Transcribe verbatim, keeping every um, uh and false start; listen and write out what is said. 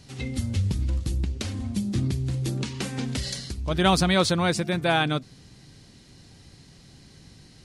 Continuamos, amigos, en nueve setenta Noticias.